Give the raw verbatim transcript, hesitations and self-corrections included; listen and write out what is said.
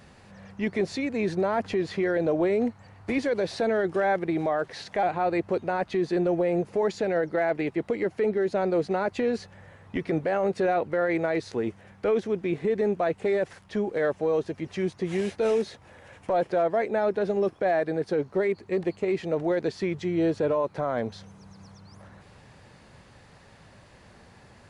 You can see these notches here in the wing. These are the center of gravity marks, how they put notches in the wing for center of gravity. If you put your fingers on those notches, you can balance it out very nicely. Those would be hidden by K F two airfoils if you choose to use those. But uh, right now it doesn't look bad, and it's a great indication of where the C G is at all times.